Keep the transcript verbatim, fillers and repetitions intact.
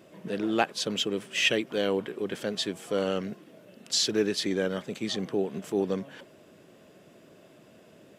they lacked some sort of shape there or, or defensive um, solidity there, and I think he's important for them.